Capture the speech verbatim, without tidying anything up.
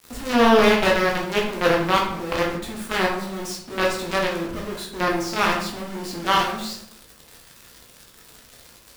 Similarly, that I think that I'm not there were two friends who met us together in the public school on the side, smoking cigars.